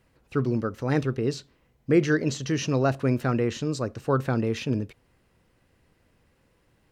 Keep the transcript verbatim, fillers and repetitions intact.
Through Bloomberg Philanthropies, major institutional left-wing foundations like the Ford Foundation and the